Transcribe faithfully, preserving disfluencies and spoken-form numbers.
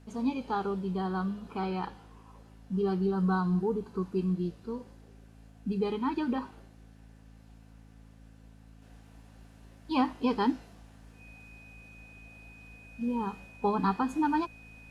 Biasanya ditaruh di dalam kayak bila-bila bambu, ditutupin gitu, dibiarin aja udah. Iya, iya kan? Iya, pohon apa sih namanya?